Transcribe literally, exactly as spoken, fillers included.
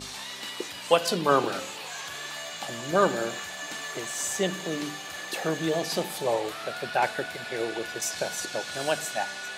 What's a murmur? A murmur is simply turbulence of flow that the doctor can hear with his stethoscope. Now what's that?